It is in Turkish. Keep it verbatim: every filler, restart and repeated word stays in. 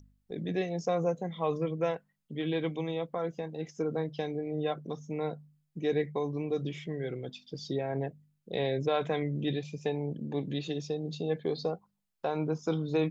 E, Bir de insan zaten hazırda birileri bunu yaparken ekstradan kendinin yapmasına gerek olduğunu da düşünmüyorum açıkçası. Yani e, zaten birisi senin bu bir şeyi senin için yapıyorsa sen de sırf zevk